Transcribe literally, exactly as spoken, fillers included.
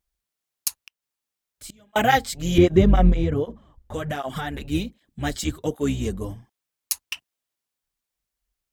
Tiyo marach gi yedhe mamero koda ohandgi ma chik ok oyiego.